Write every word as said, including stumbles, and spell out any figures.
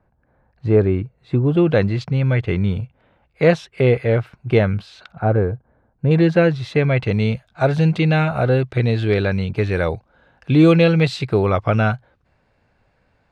जेरै जिगुजौ दाइनजिस्नि मायथाइनि एस ए एफ गेम्स आरो नैरोजा जिसे मायथाइनि आर्जेन्टिना आरो भेनेजुएलानि गेजेराव लियोनेल मेसिखौ लाफाना